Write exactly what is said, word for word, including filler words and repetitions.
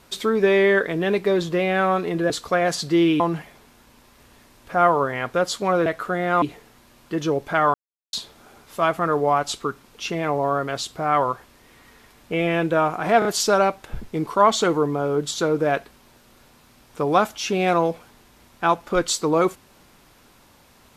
through there, and then it goes down into this Class D power amp. That's one of the Crown digital power amps, five hundred watts per channel R M S power. And uh, I have it set up in crossover mode so that the left channel outputs the low